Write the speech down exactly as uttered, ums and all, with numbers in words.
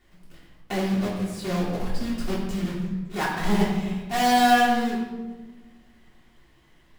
En wat is jouw ochtendroutine? Ja. um,